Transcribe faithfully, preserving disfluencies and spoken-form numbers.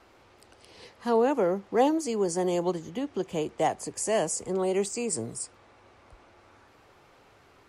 However, Ramsey was unable to duplicate that success in later seasons.